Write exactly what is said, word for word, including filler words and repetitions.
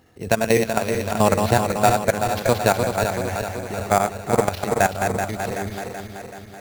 Ja tämmöinen yhtä normi, se on tällä kertaa sosiaalinen ajatus, joka kuvasi sitä, että yksi